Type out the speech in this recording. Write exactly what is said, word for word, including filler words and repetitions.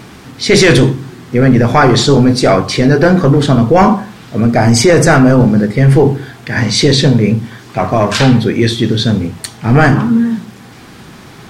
谢谢主，因为你的话语是我们脚前的灯和路上的光。我们感谢赞美我们的天父，感谢圣灵，祷告奉主耶稣基督圣名，阿们。